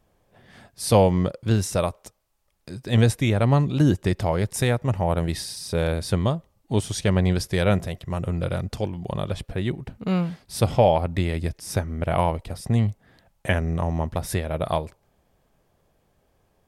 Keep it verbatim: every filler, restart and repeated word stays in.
som visar att investerar man lite i taget, säg att man har en viss eh, summa och så ska man investera den, tänker man, under en tolv månaders period. Mm. Så har det gett sämre avkastning än om man placerade allt